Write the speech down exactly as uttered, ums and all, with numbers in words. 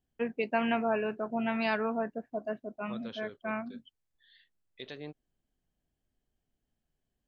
পেতাম না ভালো, তখন আমি আরো হয়তো হতাশ হতাম। হতাশ এটা হয়ে একটা পড়তে। এটা কিন্তু